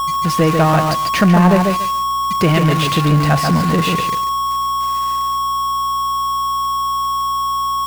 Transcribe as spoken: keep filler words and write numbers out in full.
as they got traumatic damage to the intestinal tissue.